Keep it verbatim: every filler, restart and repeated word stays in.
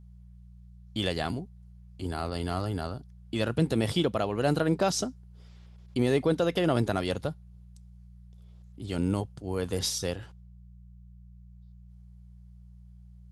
Y la llamo. Y nada, y nada, y nada. Y de repente me giro para volver a entrar en casa y me doy cuenta de que hay una ventana abierta. Y yo, no puede ser.